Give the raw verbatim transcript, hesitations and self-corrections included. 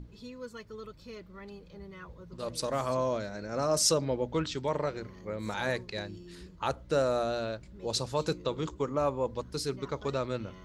he was like a little kid running in and out of the ده بصراحة اه يعني انا اصلا ما باكلش بره غير معاك يعني، حتى وصفات الطبيخ كلها ب- بتصل بيك اخدها منك.